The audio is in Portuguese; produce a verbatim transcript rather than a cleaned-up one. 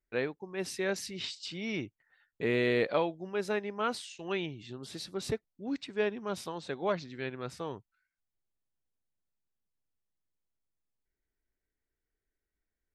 Aí eu comecei a assistir é, algumas animações. Eu não sei se você curte ver animação. Você gosta de ver animação?